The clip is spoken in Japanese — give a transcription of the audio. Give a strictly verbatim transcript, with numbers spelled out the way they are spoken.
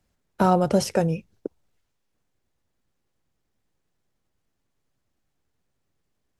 ああ、まあ確かに。